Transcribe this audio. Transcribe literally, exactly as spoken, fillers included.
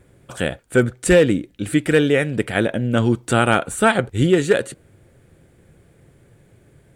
فبالتالي الفكرة اللي عندك على أنه الثراء صعب هي جاءت